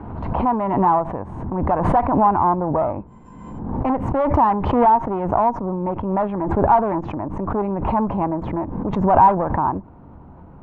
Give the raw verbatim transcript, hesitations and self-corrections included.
Chemin analysis. We've got a second one on the way. In its spare time, Curiosity has also been making measurements with other instruments, including the ChemCam instrument, which is what I work on.